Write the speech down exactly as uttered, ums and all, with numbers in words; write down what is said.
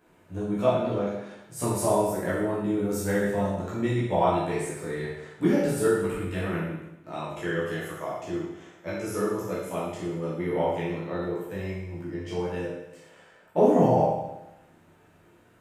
And then we got into like some songs like everyone knew. It was very fun. The community bonded basically. We had dessert between dinner and um, karaoke. I forgot too. And dessert was like fun too. Like we were all getting like our little thing. We enjoyed it. Overall,